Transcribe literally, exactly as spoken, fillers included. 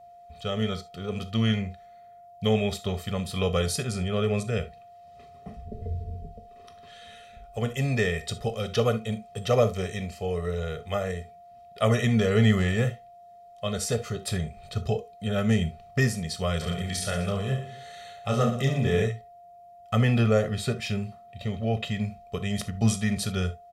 Do you know what I mean? I'm just doing normal stuff, you know, I'm just a law-abiding citizen, you know, the ones there. I went in there to put a job in, a job advert in for uh, my... I went in there anyway, yeah? On a separate thing to put, you know what I mean? Business-wise, when in this time now, yeah? As I'm in there, I'm in the, like, reception. You can walk in, but then you need to be buzzed into the